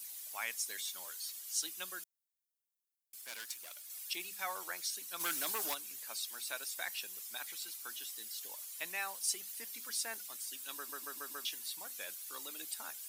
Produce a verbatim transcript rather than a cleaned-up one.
quiets their snores. Sleep Number better together. J D Power ranks Sleep Number number one in customer satisfaction with mattresses purchased in-store. And now, save fifty percent on Sleep Number smart bed for a limited time.